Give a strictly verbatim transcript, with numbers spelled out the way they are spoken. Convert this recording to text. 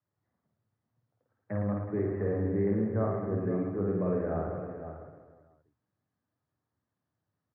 È una specie endemica delle Isole Baleari.